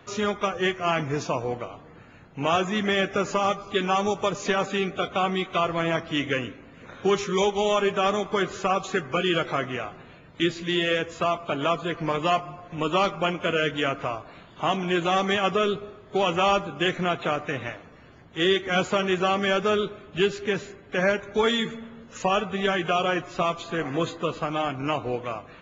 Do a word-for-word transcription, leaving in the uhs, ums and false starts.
का एक अहम हिस्सा होगा। माजी में एहतसाब के नामों पर सियासी इंतकामी कार्रवाइयां की गईं, कुछ लोगों और इदारों को एहतसाब से बरी रखा गया, इसलिए एहतसाब का लफ्ज एक मजाक मजाक बनकर रह गया था। हम निजाम अदल को आजाद देखना चाहते हैं, एक ऐसा निजाम अदल जिसके तहत कोई फर्द या इदारा एहतसाब से मुस्तसना न होगा।